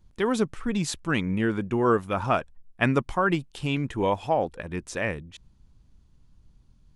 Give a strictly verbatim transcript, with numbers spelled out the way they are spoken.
There was a pretty spring near the door of the hut, and the party came to a halt at its edge.